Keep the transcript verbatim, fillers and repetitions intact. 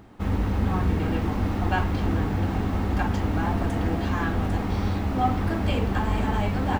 นอนอยู่ในรถเพราะแบบทำงานเหนื่อยกลับถึงบ้านกว่าจะเดินทางกว่าจะรถก็ติดอะไรอะไรก็แบบ